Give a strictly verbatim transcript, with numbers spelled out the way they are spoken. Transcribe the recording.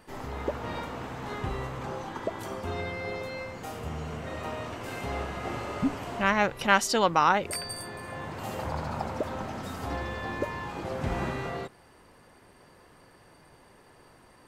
Can I have, can I steal a bike?